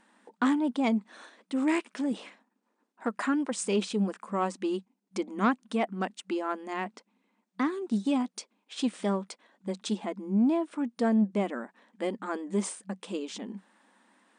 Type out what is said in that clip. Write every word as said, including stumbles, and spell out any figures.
on again, directly. Her conversation with Crosby did not get much beyond that, and yet she felt that she had never done better than on this occasion.